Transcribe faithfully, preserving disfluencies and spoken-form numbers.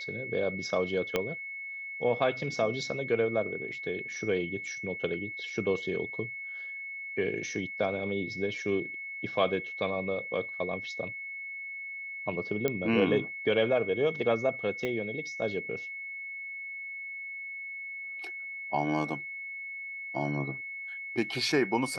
veya bir savcıya atıyorlar. O hakim savcı sana görevler veriyor. İşte şuraya git, şu notere git, şu dosyayı oku, e, şu iddianameyi izle, şu ifade tutanağına bak falan fistan. Anlatabildim mi? Böyle Hmm. görevler veriyor. Biraz daha pratiğe yönelik staj yapıyorsun. Anladım. Anladım. Peki şey bunu